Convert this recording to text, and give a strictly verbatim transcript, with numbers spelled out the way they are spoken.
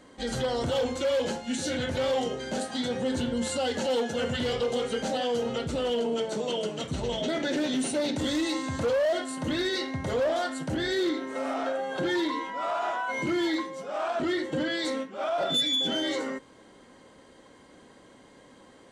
Just gotta know, no, you should've known. It's the original Psycho. Every other one's a clone, a clone, a clone, a clone. Let me hear you say beat, nuts, beat, nuts, beat, beat, beat, beat, beat, beat, beat.